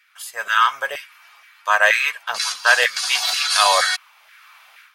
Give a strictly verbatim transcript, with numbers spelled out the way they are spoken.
demasiada hambre para ir a montar en bici ahora.